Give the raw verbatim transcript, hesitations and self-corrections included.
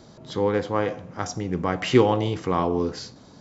so that's why ask me to buy peony flowers